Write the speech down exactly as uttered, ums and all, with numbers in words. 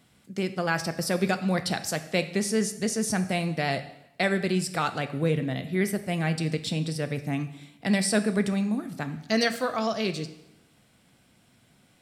the, the last episode, we got more tips. Like, like this is this is something that everybody's got, like, wait a minute, here's the thing I do that changes everything. And they're so good, we're doing more of them. And they're for all ages.